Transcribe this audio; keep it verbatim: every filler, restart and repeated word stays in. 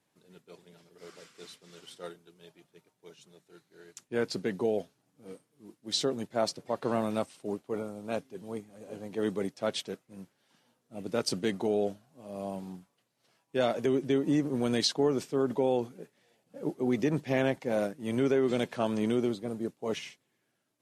in a building on the road like this when they're starting to maybe take a push in the third period? Yeah, it's a big goal. Uh, we certainly passed the puck around enough before we put it in the net, didn't we? I, I think everybody touched it, and, uh, but that's a big goal. Um, yeah, they, they, even when they scored the third goal, we didn't panic. Uh, you knew they were going to come. You knew there was going to be a push.